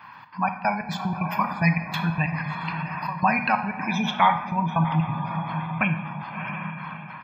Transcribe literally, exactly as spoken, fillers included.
My target is to work for like like my target is to start my own company. Fine.